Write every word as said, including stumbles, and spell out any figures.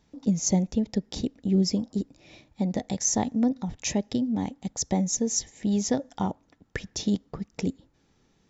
incentive to keep using it, and the excitement of tracking my expenses fizzled out pretty quickly.